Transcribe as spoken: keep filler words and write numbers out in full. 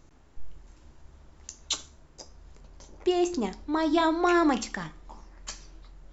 песня моя мамочка